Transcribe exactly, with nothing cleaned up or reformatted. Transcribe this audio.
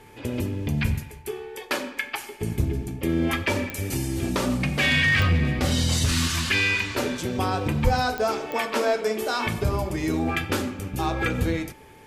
De madrugada, quando é bem tardão, eu aproveito